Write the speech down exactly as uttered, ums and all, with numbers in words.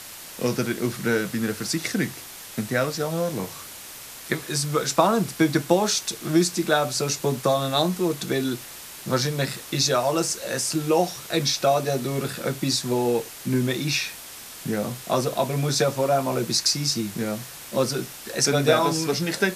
Oder auf einer, bei einer Versicherung. Haben die auch ein Januarloch? Ja, es ist spannend. Bei der Post wüsste ich, glaube ich, so spontan eine Antwort, weil wahrscheinlich ist ja alles, ein Loch entsteht ja durch etwas, das nicht mehr ist. Ja. Also, aber muss ja vorher mal etwas gewesen sein. Ja. Also, es dann wäre das wahrscheinlich dort